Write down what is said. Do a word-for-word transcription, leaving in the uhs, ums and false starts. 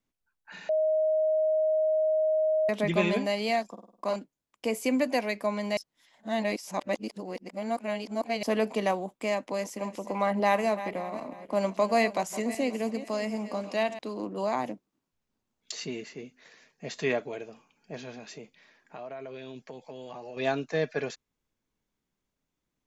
Te Dime, dime. recomendaría con, que siempre te recomendaría solo que la búsqueda puede ser un poco más larga, pero con un poco de paciencia creo que puedes encontrar tu lugar. Sí, sí, estoy de acuerdo. Eso es así. Ahora lo veo un poco agobiante, pero